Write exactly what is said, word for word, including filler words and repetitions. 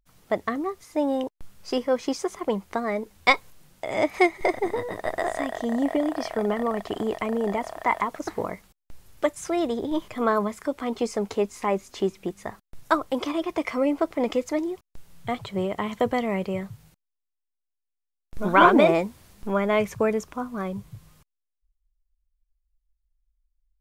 But I'm not singing. Shiho, she's just having fun. Saiki, you really just remember what you eat. I mean, that's what that apple's for. But sweetie, come on, let's go find you some kid-sized cheese pizza. Oh, and can I get the coloring book from the kids menu? Actually, I have a better idea. Ramen? Ramen? Why not explore this plotline?